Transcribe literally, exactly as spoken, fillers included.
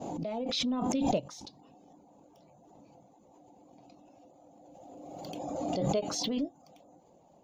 Direction of the text. The text will